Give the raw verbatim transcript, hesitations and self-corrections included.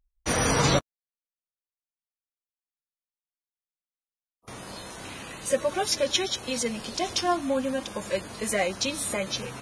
The Pokrovskoye Church is an architectural monument of the eighteenth century.